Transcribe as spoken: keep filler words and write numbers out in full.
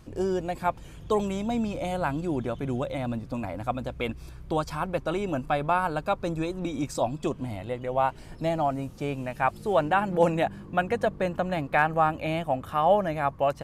อื่นนะครับตรงนี้ไม่มีแอร์หลังอยู่เดี๋ยวไปดูว่าแอร์มันอยู่ตรงไหนนะครับมันจะเป็นตัวชาร์จแบตเตอรี่เหมือนไฟบ้านแล้วก็เป็น ยู เอส บี อีกสองจุดแหมเรียกได้ว่าแน่นอนจริงๆนะครับส่วนด้านบนเนี่ยมันก็จะเป็นตำแหน่งการวางแอร์ของเขานะครับเพราะฉ